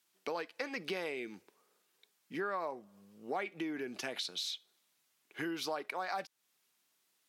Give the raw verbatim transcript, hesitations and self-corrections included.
But, like, in the game, you're a white dude in Texas who's, like, like I,